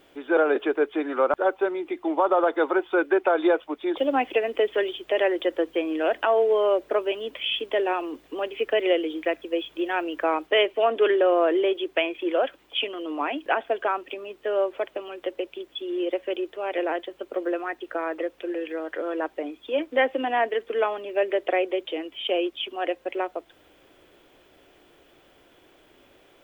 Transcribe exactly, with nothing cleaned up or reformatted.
vizările cetățenilor. Ați amintit cumva, dar dacă vreți să detaliați puțin. Cele mai frecvente solicitări ale cetățenilor au provenit și de la modificările legislative și dinamica pe fondul legii pensiilor și nu numai, astfel că am primit foarte multe petiții referitoare la această problematică a drepturilor la pensie. De asemenea, dreptul la un nivel de trai decent și aici mă refer la faptul